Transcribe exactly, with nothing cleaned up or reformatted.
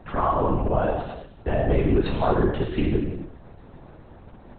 Problem was that maybe it was harder to see the